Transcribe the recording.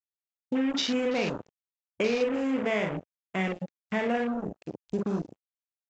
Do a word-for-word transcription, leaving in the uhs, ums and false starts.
Qin Shi Ling, Amy Wen, and Helen Gibby.